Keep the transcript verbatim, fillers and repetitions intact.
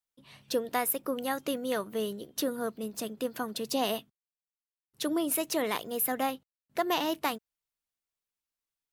chúng ta sẽ cùng nhau tìm hiểu về những trường hợp nên tránh tiêm phòng cho trẻ. Chúng mình sẽ trở lại ngay sau đây. Các mẹ hãy tải